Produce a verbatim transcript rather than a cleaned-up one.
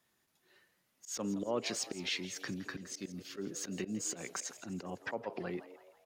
Some larger species can consume fruits and insects and are probably